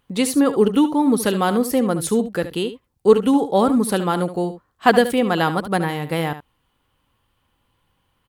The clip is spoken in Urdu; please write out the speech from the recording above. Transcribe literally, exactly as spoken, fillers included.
جس میں اردو کو مسلمانوں سے منسوب کرکے اردو اور مسلمانوں کو ہدف ملامت بنایا گیا۔